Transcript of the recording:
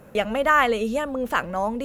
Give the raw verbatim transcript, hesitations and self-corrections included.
ยังไม่ได้เลยไอ้เหี้ยมึงสั่งน้องดิ